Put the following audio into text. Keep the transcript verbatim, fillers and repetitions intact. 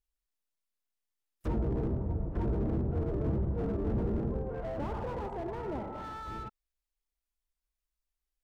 Doctor சொன்னாங்க.